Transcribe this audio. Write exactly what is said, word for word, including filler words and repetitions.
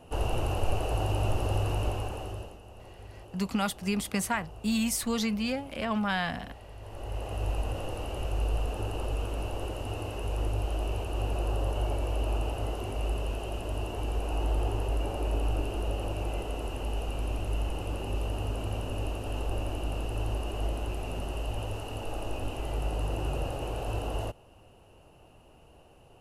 do que nós podíamos pensar. E isso hoje em dia é uma...